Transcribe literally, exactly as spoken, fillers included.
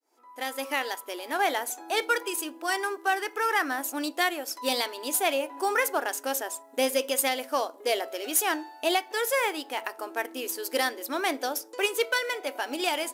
Tras dejar las telenovelas, él participó en un par de programas unitarios y en la miniserie Cumbres Borrascosas. Desde que se alejó de la televisión, el actor se dedica a compartir sus grandes momentos, principalmente familiares,